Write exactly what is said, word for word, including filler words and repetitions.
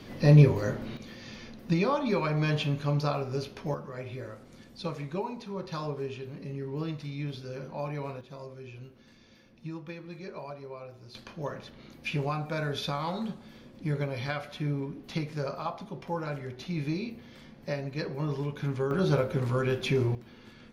anywhere. The audio I mentioned comes out of this port right here. So if you're going to a television and you're willing to use the audio on a television, you'll be able to get audio out of this port. If you want better sound, you're going to have to take the optical port out of your T V and get one of the little converters that'll convert it to